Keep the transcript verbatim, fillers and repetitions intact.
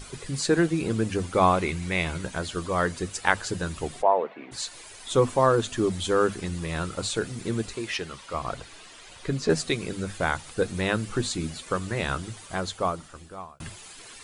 to consider the image of God in man as regards its accidental qualities, so far as to observe in man a certain imitation of God, consisting in the fact that man proceeds from man, as God from God.